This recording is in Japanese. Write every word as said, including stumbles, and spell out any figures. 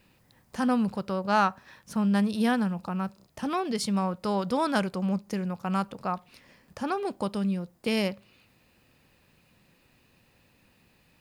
頼むことがそんなに嫌なのかな、頼んでしまうとどうなると思ってるのかなとか、頼むことによって